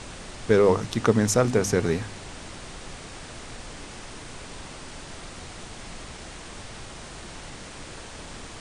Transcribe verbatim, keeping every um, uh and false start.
pero aquí comienza el tercer día.